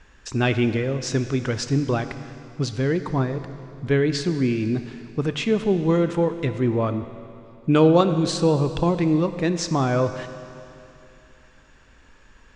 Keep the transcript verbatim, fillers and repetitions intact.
Miss Nightingale, simply dressed in black, was very quiet, very serene, with a cheerful word for everyone. No one who saw her parting look and smile